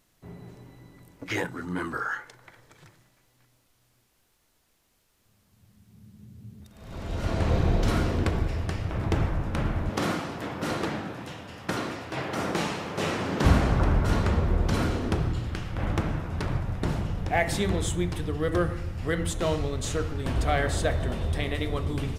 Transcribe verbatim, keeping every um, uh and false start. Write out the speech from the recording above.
Can't remember. Axiom will sweep to the river. Brimstone will encircle the entire sector and detain anyone moving